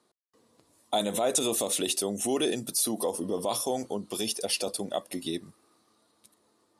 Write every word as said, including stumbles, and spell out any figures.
Eine weitere Verpflichtung wurde in Bezug auf Überwachung und Berichterstattung abgegeben.